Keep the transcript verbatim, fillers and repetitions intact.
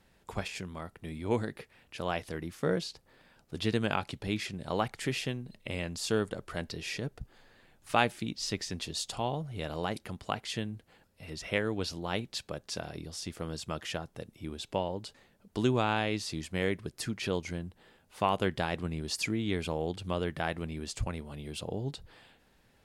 question mark New York, July thirty-first. Legitimate occupation, electrician, and served apprenticeship. Five feet, six inches tall. He had a light complexion. His hair was light, but uh, you'll see from his mugshot that he was bald. Blue eyes. He was married with two children. Father died when he was three years old. Mother died when he was twenty-one years old.